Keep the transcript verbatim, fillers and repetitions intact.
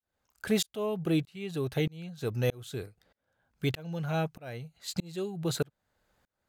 ख्रीष्ट ब्रैथि जौथाइनि जोबनायावसो बिथांमोनहा प्राय स्निजौ बोसोर